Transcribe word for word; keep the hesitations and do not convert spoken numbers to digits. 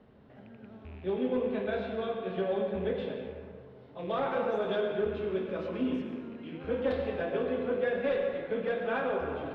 The only one who can mess you up is your own conviction. Allah Azza wa Jal built you with tasleem. You could get hit, that building could get hit, it could get rattled, but you